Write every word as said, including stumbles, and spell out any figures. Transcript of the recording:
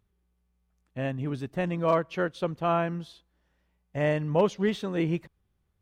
And he was attending our church sometimes. And most recently, he